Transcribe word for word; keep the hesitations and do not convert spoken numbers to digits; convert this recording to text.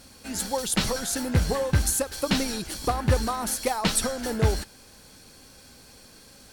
He's worst person in the world except for me. Bomb to Moscow terminal.